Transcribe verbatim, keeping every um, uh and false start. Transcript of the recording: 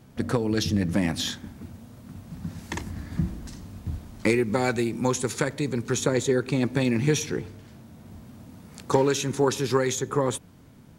The coalition advance. Aided by the most effective and precise air campaign in history, coalition forces raced across